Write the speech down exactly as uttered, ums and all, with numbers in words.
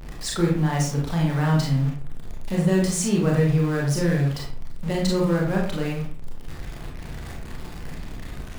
scrutinized the plain around him, as though to see whether he were observed, bent over abruptly.